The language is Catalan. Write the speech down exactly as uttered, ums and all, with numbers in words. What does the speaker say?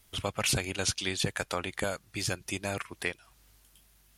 Els va perseguir l'Església catòlica bizantina rutena.